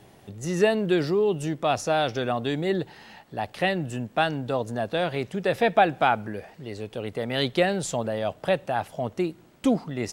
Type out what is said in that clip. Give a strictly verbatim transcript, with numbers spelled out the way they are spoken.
Dizaines de jours du passage de l'an deux mille, la crainte d'une panne d'ordinateur est tout à fait palpable. Les autorités américaines sont d'ailleurs prêtes à affronter tous les